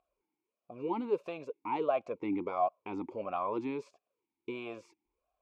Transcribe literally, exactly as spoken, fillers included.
one of the things I like to think about as a pulmonologist is